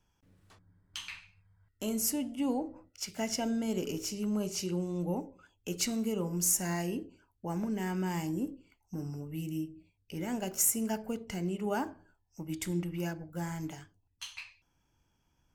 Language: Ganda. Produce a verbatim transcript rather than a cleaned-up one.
Ensujju kika kya mmere ekirimu ekirungo ekyongera omusaayi wamu n'amaanyi mu mubiri era nga kisinga kwettanirwa mu bitundu bya Buganda.